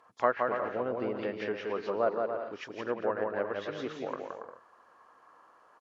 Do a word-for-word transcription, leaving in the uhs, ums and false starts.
Parchment on one of the indentures was a letter, which Winterbourne had never seen before.